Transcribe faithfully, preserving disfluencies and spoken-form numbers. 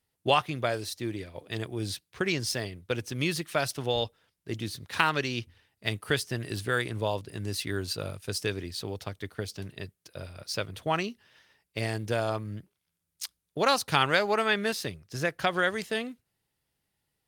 walking by the studio, and it was pretty insane. But it's a music festival. They do some comedy, and Kristen is very involved in this year's uh, festivities. So we'll talk to Kristen at uh, seven twenty. And um, what else, Conrad? What am I missing? Does that cover everything?